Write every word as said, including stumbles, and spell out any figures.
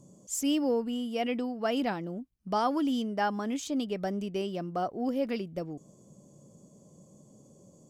CoV ಎರಡು ವೈರಾಣು ಬಾವುಲಿಯಿಂದ ಮನುಷ್ಯನಿಗೆ ಬಂದಿದೆ ಎಂಬ ಊಹೆಗಳಿದ್ದವು.